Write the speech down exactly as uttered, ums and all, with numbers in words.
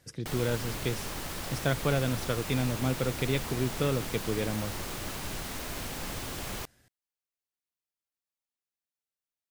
escrituras es que es estar fuera de nuestra rutina normal, pero quería cubrir todo lo que pudiéramos.